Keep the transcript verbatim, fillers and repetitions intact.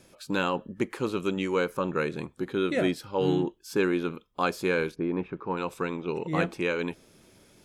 now because of the new way of fundraising, because of yeah. these whole mm. series of I C Os, the initial coin offerings or yep. I T O.